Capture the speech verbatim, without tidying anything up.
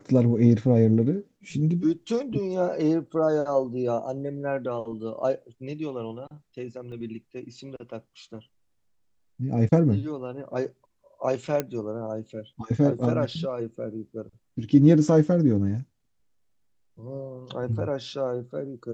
bu airfryer'ları. Şimdi Bütün dünya airfryer aldı ya. Annemler de aldı. Ay, ne diyorlar ona? Teyzemle birlikte isim de takmışlar. ne, Ayfer Ne mi? diyorlar ya? Ay, Ayfer diyorlar ha Ayfer. Ayfer, Ayfer abi, aşağı Ayfer yukarı. Türkiye'nin yarısı Ayfer diyor ona ya. Hmm, Ayfer aşağı Ayfer yukarı.